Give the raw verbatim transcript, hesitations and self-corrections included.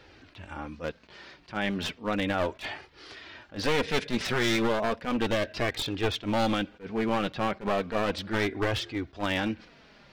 um, but time's running out. Isaiah fifty-three, well, I'll come to that text in just a moment, but we want to talk about God's great rescue plan.